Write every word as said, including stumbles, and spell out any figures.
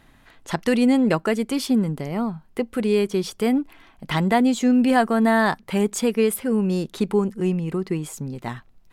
잡돌이는 몇 가지 뜻이 있는데요. 뜻풀이에 제시된 단단히 준비하거나 대책을 세움이 기본 의미로 돼 있습니다.